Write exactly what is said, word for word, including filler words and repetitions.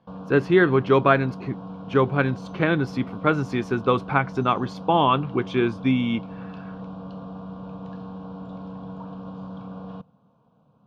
It says here with Joe Biden's Joe Biden's candidacy for presidency, it says those PACs did not respond, which is the